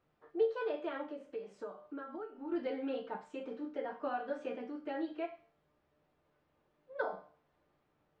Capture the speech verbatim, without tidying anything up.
Mi chiedete anche spesso, ma voi guru del make-up siete tutte d'accordo? Siete tutte amiche? No.